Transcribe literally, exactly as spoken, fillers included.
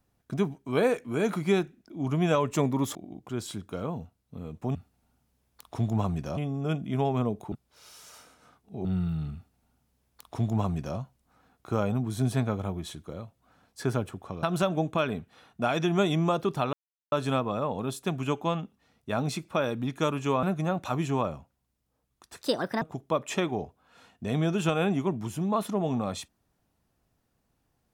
근데 왜, 왜 그게 울음이 나올 정도로 소, 그랬을까요? 네, 본, 궁금합니다. 있는 이놈 해놓고, 음, 궁금합니다. 그 아이는 무슨 생각을 하고 있을까요? 세 살 조카가. 삼삼공팔 님, 나이 들면 입맛도 달라지나 봐요. 어렸을 땐 무조건 양식파에 밀가루 좋아하는 그냥 밥이 좋아요. 특히 얼큰한 국밥 최고. 냉면도 전에는 이걸 무슨 맛으로 먹나 싶.